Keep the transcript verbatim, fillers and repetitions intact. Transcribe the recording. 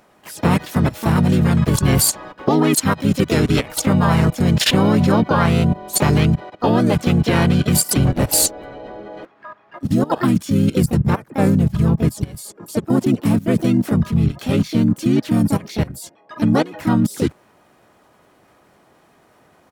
Spec from a family-run business, always happy to go the extra mile to ensure your buying, selling, or letting journey is seamless. Your I T is the backbone of your business, supporting everything from communication to transactions. And when it comes to